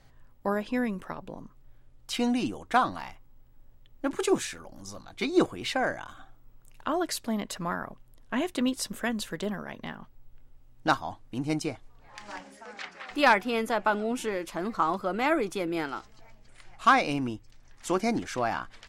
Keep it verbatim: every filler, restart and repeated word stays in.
or a hearing problem. 听力有障碍，那不就使聋子吗？这一回事儿啊。I'll explain it tomorrow. I have to meet some friends for dinner right now. 那好，明天见。第二天在办公室，陈豪和 Mary 见面了。Hi, Amy. 昨天你说呀，